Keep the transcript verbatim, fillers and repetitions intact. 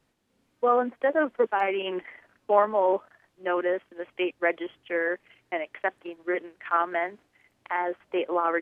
Well, instead of providing formal notice in the state register and accepting written comments, as state law